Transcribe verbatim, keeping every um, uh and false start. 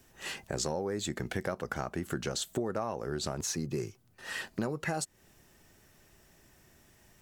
As always, you can pick up a copy for just four dollars on C D. Now, with past